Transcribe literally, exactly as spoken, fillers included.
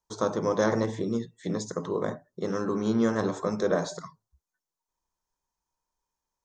state moderne fini- finestrature in alluminio nella fronte destra.